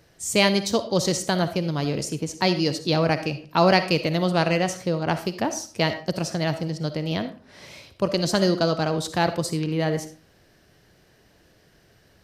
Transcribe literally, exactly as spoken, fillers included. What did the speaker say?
se han hecho o se están haciendo mayores. Y dices, ay Dios, ¿y ahora qué? Ahora que tenemos barreras geográficas que otras generaciones no tenían, porque nos han educado para buscar posibilidades